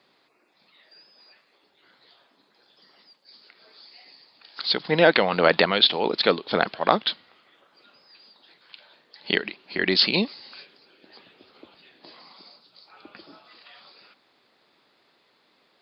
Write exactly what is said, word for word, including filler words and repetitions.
So if we now go onto our demo store, let's go look for that product. Here it, here it is here.